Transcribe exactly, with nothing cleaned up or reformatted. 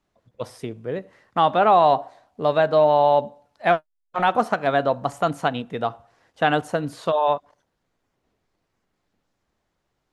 possibile. No, però lo vedo, è una cosa che vedo abbastanza nitida. Cioè, nel senso,